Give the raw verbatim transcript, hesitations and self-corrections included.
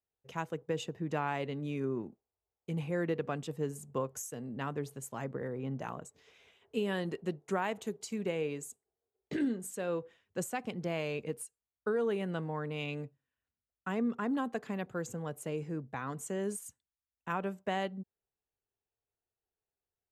Catholic bishop who died and you inherited a bunch of his books, and now there's this library in Dallas. And the drive took two days. So the second day, it's early in the morning. I'm I'm not the kind of person, let's say, who bounces out of bed.